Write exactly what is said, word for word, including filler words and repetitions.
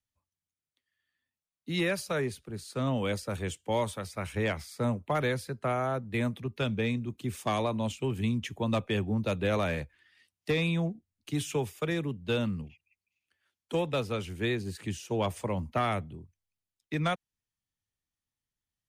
E essa expressão, essa resposta, essa reação parece estar dentro também do que fala a nossa ouvinte quando a pergunta dela é: tenho que sofrer o dano todas as vezes que sou afrontado? E na